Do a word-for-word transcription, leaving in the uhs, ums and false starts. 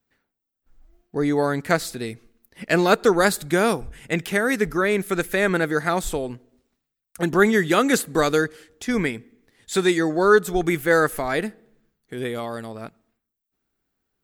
where you are in custody, and let the rest go, and carry the grain for the famine of your household. And bring your youngest brother to me, so that your words will be verified," who they are and all that,